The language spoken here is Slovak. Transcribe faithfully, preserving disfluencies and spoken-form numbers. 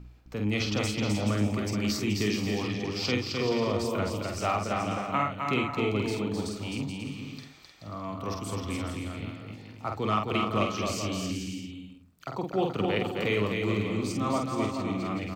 Ten nešťastný moment, keď si myslíte, že môžete všetko a stratíte zábran akejkoľvek súvislosti, trošku som vždy. Ako napríklad, že si ako quarterback Caleb Williams nalakujete na nech